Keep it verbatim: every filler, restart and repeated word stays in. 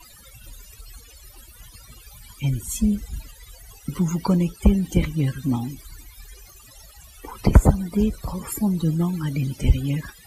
Ainsi, vous vous connectez intérieurement. Vous descendez profondément à l'intérieur